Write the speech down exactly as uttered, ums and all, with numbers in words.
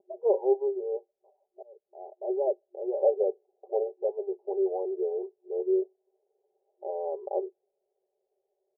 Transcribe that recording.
I go over here. I, I got I got like a twenty-seven to twenty-one game maybe. Um, I'm